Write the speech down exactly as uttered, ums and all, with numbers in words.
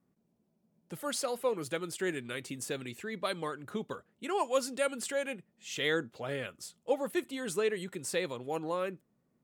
The first cell phone was demonstrated in nineteen seventy-three by Martin Cooper. You know what wasn't demonstrated? Shared plans. Over fifty years later, you can save on one line